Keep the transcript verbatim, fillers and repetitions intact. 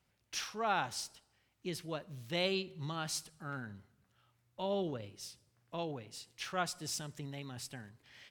Trust is what they must earn. Always, always. Trust is something they must earn.